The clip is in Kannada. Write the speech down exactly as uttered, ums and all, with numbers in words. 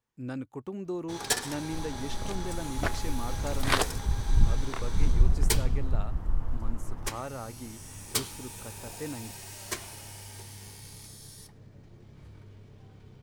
ನನ್ ಕುಟುಂಬ್ದೋರು ನನ್ನಿಂದ ಎಷ್ಟೊಂದೆಲ್ಲ ನಿರೀಕ್ಷೆ ಮಾಡ್ತಾರಂದ್ರೆ ಅದ್ರ್ ಬಗ್ಗೆ ಯೋಚಿಸ್ದಾಗೆಲ್ಲ ಮನ್ಸ್ ಭಾರ ಆಗಿ ಉಸ್ರು ಕಟ್ಟತ್ತೆ ನಂಗೆ.